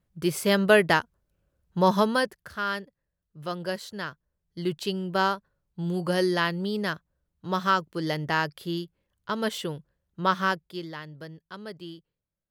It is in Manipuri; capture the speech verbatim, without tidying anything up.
ꯗꯤꯁꯦꯝꯕꯔꯗ ꯃꯣꯍꯃꯗ ꯈꯥꯟ ꯕꯪꯒꯁꯅ ꯂꯨꯆꯤꯡꯕ ꯃꯨꯘꯜ ꯂꯥꯟꯃꯤꯅ ꯃꯍꯥꯛꯄꯨ ꯂꯥꯟꯗꯥꯈꯤ ꯑꯃꯁꯨꯡ ꯃꯍꯥꯛꯀꯤ ꯂꯥꯟꯕꯟ ꯑꯃꯗꯤ